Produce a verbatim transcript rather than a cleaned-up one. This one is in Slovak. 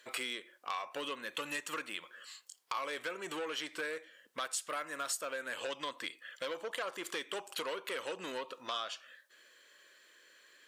a podobne, to netvrdím. Ale je veľmi dôležité mať správne nastavené hodnoty. Lebo pokiaľ ty v tej top trojke hodnôt máš